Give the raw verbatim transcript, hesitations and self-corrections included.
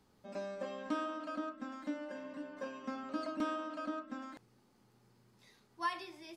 What is this